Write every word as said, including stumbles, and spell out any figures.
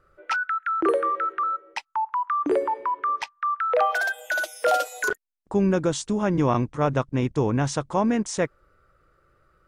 Kung nagustuhan nyo ang product na ito, nasa comment section